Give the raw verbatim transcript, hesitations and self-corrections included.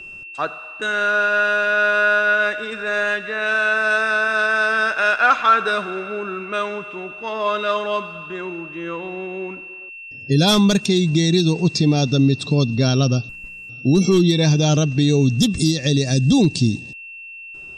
حتى إذا جاء أحدهم الموت قال رب ارجعون ilaa markay geeridu u timaado midkood gaalada wuxuu yiraahdaa rabbiyow dib ii celi adduunkii